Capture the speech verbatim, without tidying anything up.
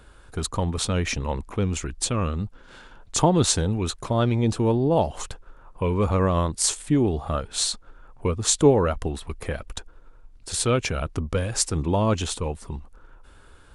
Because conversation on Klim's return, Thomasin was climbing into a loft over her aunt's fuel house, where the store apples were kept, to search out the best and largest of them.